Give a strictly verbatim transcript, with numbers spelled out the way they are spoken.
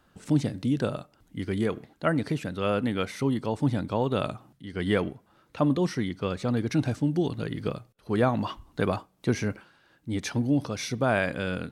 风险低的一个业务。当然你可以选择那个收益高风险高的一个业务，他们都是一个相对一个正态分布的一个图样嘛，对吧？就是你成功和失败呃